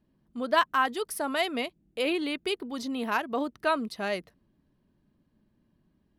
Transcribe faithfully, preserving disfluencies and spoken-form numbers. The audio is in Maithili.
मुदा आजुक समयमे एहि लिपिक बुझनिहार बहुत कम छथि।